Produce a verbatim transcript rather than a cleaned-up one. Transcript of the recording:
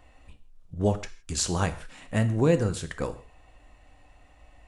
What is life and where does it go?